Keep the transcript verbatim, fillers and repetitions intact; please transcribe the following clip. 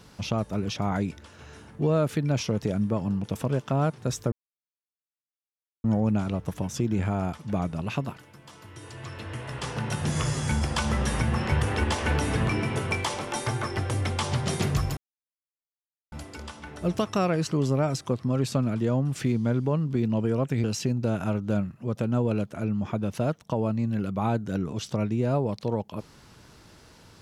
النشاط الإشعاعي. وفي النشرة أنباء متفرقة تستمعون على تفاصيلها بعد لحظات. التقى رئيس الوزراء سكوت موريسون اليوم في ملبورن بنظيرته جاسيندا أردرن، وتناولت المحادثات قوانين الأبعاد الأسترالية وطرق